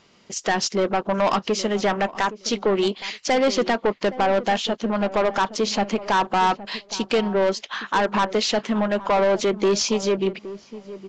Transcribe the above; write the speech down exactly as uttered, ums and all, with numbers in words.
আসলে বা কোনো অকেশনে যে আমরা কাচ্চি করি, চাইলে সেটা করতে পারো। তার সাথে মনে করো কাচ্চির সাথে কাবাব, চিকেন রোস্ট, আর ভাতের সাথে মনে করো যে দেশি যে